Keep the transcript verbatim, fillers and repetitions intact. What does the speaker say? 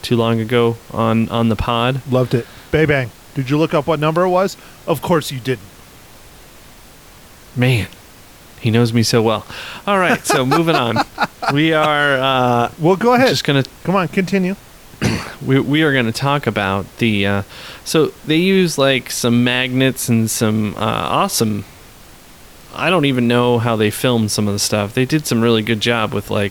too long ago on, on the pod. Loved it. Bay Bang. Did you look up what number it was? Of course you didn't. Man, he knows me so well. All right, so moving on. We are... Uh, well, go ahead. Just gonna Come on, continue. we we are going to talk about the... Uh, so they use like some magnets and some uh, awesome... I don't even know how they filmed some of the stuff. They did some really good job with like